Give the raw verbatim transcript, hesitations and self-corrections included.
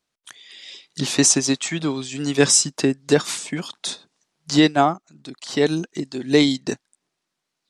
Il fait ses études aux universités d'Erfurt, d'Iéna, de Kiel et de Leyde.